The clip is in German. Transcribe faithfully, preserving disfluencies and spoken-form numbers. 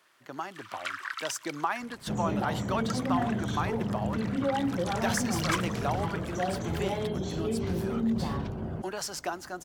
Gemeinde bauen. Das Gemeinde zu bauen, Reich Gottes bauen, Gemeinde bauen, das ist, was der Glaube in uns bewegt und in uns bewirkt. Und das ist ganz, ganz